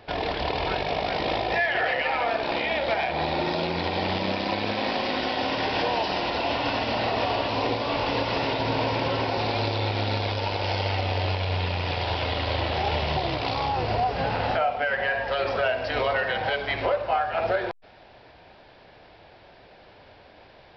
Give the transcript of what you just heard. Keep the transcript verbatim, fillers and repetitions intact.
two hundred fifty foot mark. I'll tell you